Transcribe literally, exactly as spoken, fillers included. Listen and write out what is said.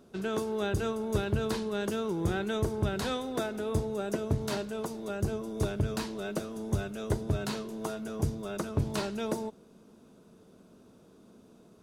I know, I know, I know, I know, I know, I know, I know, I know, I know, I know, I know, I know, I know, I know, I know, I know, I know.